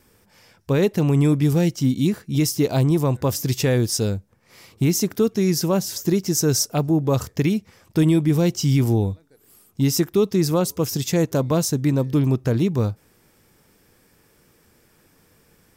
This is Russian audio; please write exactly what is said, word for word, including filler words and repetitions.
Поэтому не убивайте их, если они вам повстречаются. Если кто-то из вас встретится с Абу Бахтри, то не убивайте его. Если кто-то из вас повстречает Аббаса бин Абдуль-Мутталиба,